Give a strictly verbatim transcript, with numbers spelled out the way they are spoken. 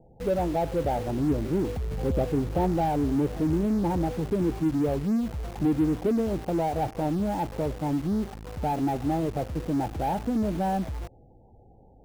برانقات برنامه يومي وتقريبا المسلمين محمد حسين پیریایی مدیر کل اطلاع رسانی افکارسنجی در مجمع تشخیص مصلحت نظام